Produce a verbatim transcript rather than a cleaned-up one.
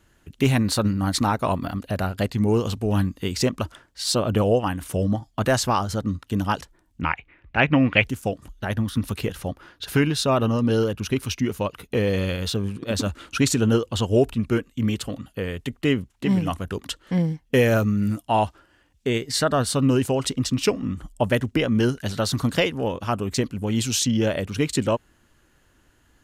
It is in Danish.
Det han sådan, når han snakker om, at der er rigtig måde, og så bruger han eksempler, så er det overvejende former. Og der er svaret sådan generelt nej. Der er ikke nogen rigtig form. Der er ikke nogen sådan forkert form. Selvfølgelig så er der noget med, at du skal ikke forstyrre folk. Øh, så, altså, du skal ikke stille dig ned og så råbe din bøn i metroen. Øh, det det, det mm. vil nok være dumt. Mm. Øhm, og øh, så er der sådan noget i forhold til intentionen, og hvad du beder med. Altså der er sådan konkret, hvor har du et eksempel, hvor Jesus siger, at du skal ikke stille dig op